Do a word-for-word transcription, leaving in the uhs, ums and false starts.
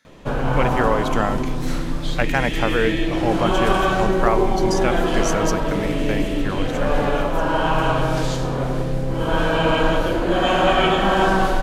What if you're always drunk? I kind of covered a whole bunch of health problems and stuff because that was like the main thing if you're always drinking.